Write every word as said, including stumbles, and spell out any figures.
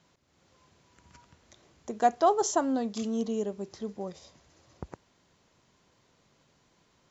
ты готова со мной генерировать любовь